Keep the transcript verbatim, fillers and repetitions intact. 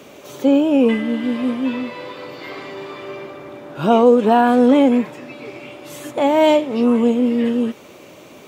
See, oh darling, stay with me.